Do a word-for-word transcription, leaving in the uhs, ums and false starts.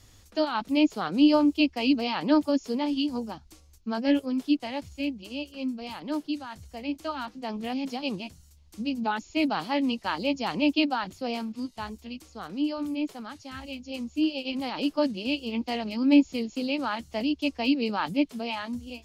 तो आपने स्वामी ओम के कई बयानों को सुना ही होगा, मगर उनकी तरफ से दिए इन बयानों की बात करें तो आप दंग रह जाएंगे। बिग बॉस से बाहर निकाले जाने के बाद स्वयंभू तांत्रिक स्वामी ओम ने समाचार एजेंसी ए एन आई को दिए इंटरव्यू में सिलसिलेवार तरीके कई विवादित बयान दिए।